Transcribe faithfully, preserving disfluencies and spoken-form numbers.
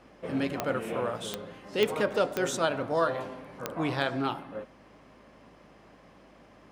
and make it better for us. They've kept up their side of the bargain. We have not.